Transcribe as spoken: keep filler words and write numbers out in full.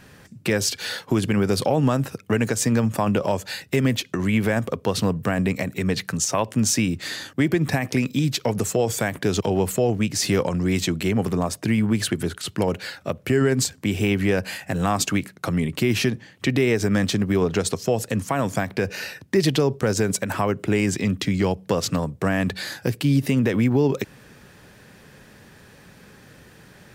guest who has been with us all month, Renuka Singham, founder of Image Revamp, a personal branding and image consultancy. We've been tackling each of the four factors over four weeks here on Raise Your Game. Over the last three weeks, we've explored appearance, behavior, and last week, communication. Today, as I mentioned, we will address the fourth and final factor, digital presence, and how it plays into your personal brand. A key thing that we will